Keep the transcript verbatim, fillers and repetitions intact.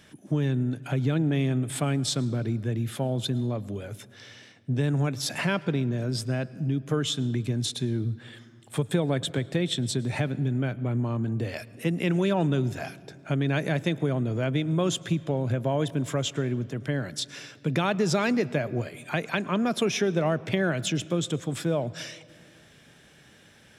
When a young man finds somebody that he falls in love with, then what's happening is that new person begins to fulfill expectations that haven't been met by mom and dad. And, and we all know that. I mean, I, I think we all know that. I mean, most people have always been frustrated with their parents, but God designed it that way. I, I'm not so sure that our parents are supposed to fulfill